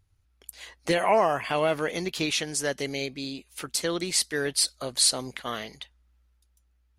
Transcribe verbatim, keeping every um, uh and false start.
There are, however, indications that they may be fertility spirits of some kind.